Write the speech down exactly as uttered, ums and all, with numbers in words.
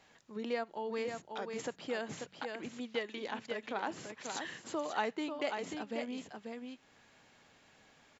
William always, William always uh, disappears, uh, disappears uh, immediately, immediately after class. After class. So I think so that I is think a very, a very